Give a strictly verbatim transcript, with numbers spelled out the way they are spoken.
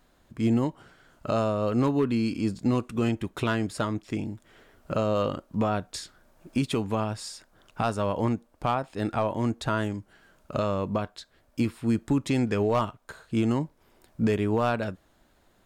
You know, uh, nobody is not going to climb something, uh, but each of us has our own path and our own time. Uh, but if we put in the work, you know, the reward